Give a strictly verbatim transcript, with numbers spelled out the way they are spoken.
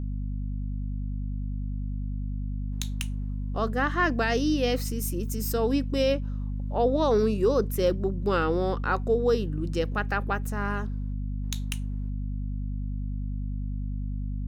Ọ̀gá àgbà E F C C ti sọ wípé ọwọ́ òun yóò tẹ gbogbo àwọn akówó ìlú jẹ pátápátá.